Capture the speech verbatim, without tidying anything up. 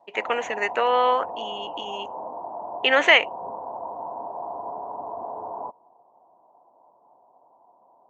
permite conocer de todo y, y, y no sé,